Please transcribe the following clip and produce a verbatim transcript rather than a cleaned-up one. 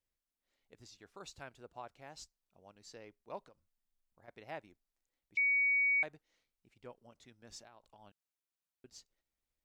If this is your first time to the podcast, I want to say welcome. We're happy to have you. Be sure to subscribe if you don't want to miss out on episodes.